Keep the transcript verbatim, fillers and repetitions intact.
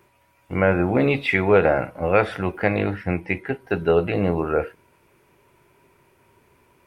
Ma d win i tt-iwalan, ɣas lukan yiwet n tikkelt ad d-ɣlin iwuraf.